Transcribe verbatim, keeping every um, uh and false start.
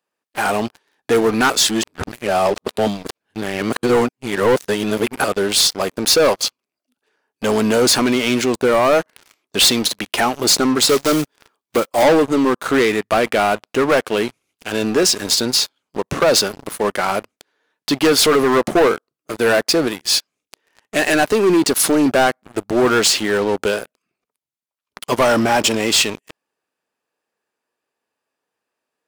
Adam. They were not Susie or Miguel, the woman's name, nor Nero, thinking of others like themselves. No one knows how many angels there are. There seems to be countless numbers of them, but all of them were created by God directly, and in this instance were present before God to give sort of a report of their activities. And, and I think we need to fling back the borders here a little bit of our imagination.